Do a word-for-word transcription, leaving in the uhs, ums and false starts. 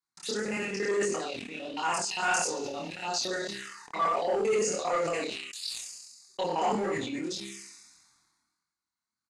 password managers, like, you know, LastPass or one password, are always, are like, a lot more used